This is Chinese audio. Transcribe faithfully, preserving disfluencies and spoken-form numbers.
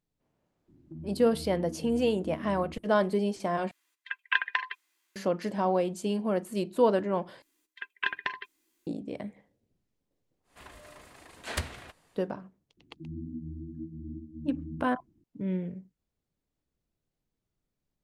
你就显得亲近一点。哎，我知道你最近想要手织条围巾或者自己做的这种一点，对吧？一般，嗯。